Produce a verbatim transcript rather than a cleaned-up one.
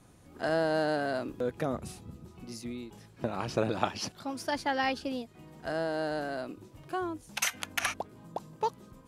أه... خمسة ثمانية عشرة على عشرة خمسطاش على عشرين أه... خمسة